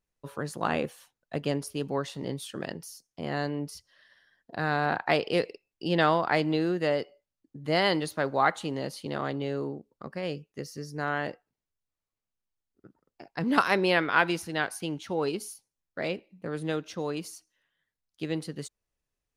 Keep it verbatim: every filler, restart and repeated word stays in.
for his life against the abortion instruments. And uh, I, it, you know, I knew that then just by watching this, you know, I knew, okay, this is not, I'm not, I mean, I'm obviously not seeing choice, right? There was no choice given to the